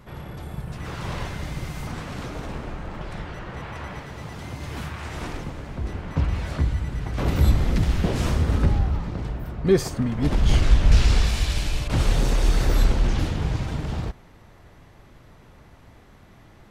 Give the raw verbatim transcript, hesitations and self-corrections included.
Missed me, bitch.